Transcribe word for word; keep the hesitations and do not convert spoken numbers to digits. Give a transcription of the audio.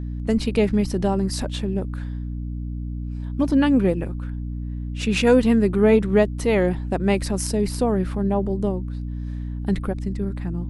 Then she gave Mister Darling such a look. Not an angry look. She showed him the great red tear that makes us so sorry for noble dogs, and crept into her kennel.